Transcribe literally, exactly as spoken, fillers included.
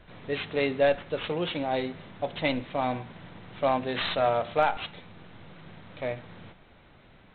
Basically, that's the solution I obtained from from this uh, flask. Okay.